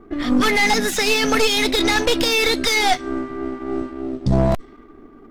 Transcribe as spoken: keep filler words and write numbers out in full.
உன்னால செய்ய முடியும், எனக்கு நம்பிக்கை இருக்கு.